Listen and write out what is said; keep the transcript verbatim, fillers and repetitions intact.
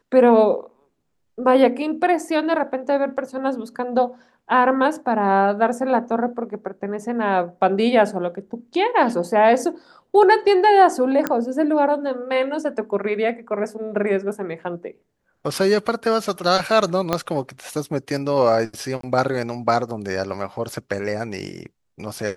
Pero vaya, qué impresión de repente ver personas buscando armas para darse en la torre porque pertenecen a pandillas o lo que tú quieras. O sea, es una tienda de azulejos, es el lugar donde menos se te ocurriría que corres un riesgo semejante. O sea, y aparte vas a trabajar, ¿no? No es como que te estás metiendo a así, a un barrio en un bar donde a lo mejor se pelean y, no sé,